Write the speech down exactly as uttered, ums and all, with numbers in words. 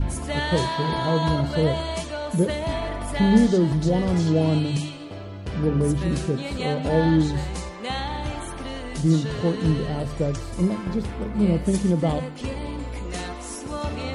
approach, or however you want to say it. But to me, those one-on-one relationships are always the important aspects. And just, you know, thinking about